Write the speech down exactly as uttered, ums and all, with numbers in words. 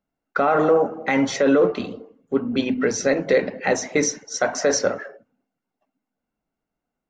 Carlo Ancelotti would be presented as his successor.